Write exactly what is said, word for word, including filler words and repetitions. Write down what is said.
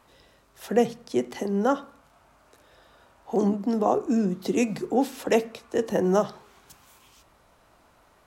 Flekke tenna. Hunden var utrygg og flekte tenna.